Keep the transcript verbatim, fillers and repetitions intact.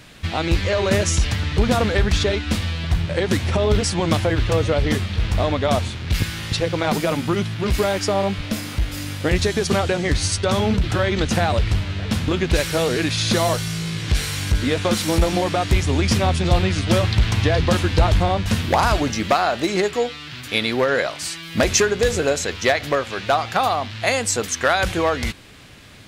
I mean, L S, we got them every shape, every color. This is one of my favorite colors right here. Oh my gosh, check them out. We got them roof, roof racks on them. Randy, check this one out down here. Stone gray metallic. Look at that color, it is sharp. Yeah, folks, you want to know more about these, the leasing options on these as well, jack burford dot com. Why would you buy a vehicle anywhere else? Make sure to visit us at jack burford dot com and subscribe to our YouTube.